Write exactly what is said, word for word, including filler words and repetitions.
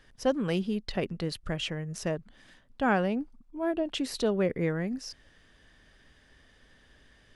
Suddenly he tightened his pressure and said, "Darling, why don't you still wear earrings?"